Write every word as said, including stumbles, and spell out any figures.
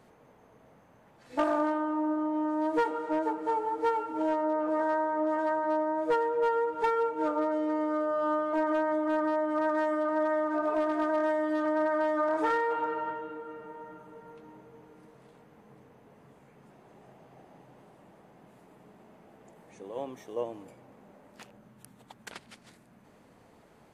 Shalom, shalom.